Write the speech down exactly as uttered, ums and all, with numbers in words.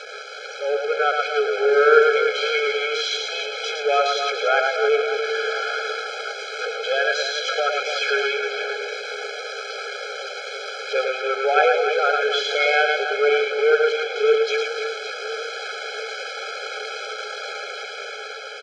Open up your word and speak to us directly. In Genesis twenty-three, that we will rightly understand the great work you did through